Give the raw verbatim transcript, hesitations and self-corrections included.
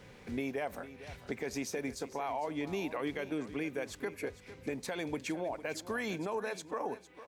need ever, because he said he'd supply all you need. All you got to do is believe that scripture, then tell him what you want. That's greed. No, that's growth.